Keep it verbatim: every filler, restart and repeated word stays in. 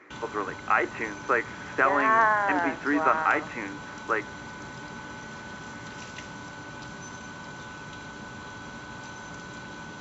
over like iTunes, like selling yeah, M P threes wow. on iTunes, like.